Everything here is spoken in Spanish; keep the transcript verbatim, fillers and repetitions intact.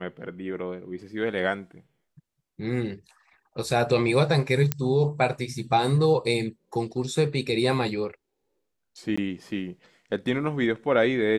Me perdí, brother. Hubiese sido elegante. Mm. O sea, tu amigo Tanquero estuvo participando en concurso de piquería mayor. Sí, sí. Él tiene unos videos por ahí, de